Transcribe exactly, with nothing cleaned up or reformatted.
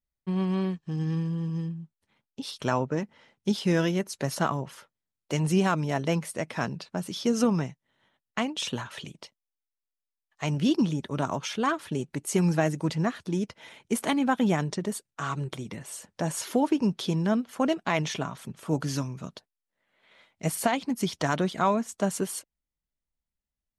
Mhm. Ich glaube, ich höre jetzt besser auf. Denn Sie haben ja längst erkannt, was ich hier summe. Ein Schlaflied. Ein Wiegenlied oder auch Schlaflied bzw. Gute-Nacht-Lied ist eine Variante des Abendliedes, das vorwiegend Kindern vor dem Einschlafen vorgesungen wird. Es zeichnet sich dadurch aus, dass es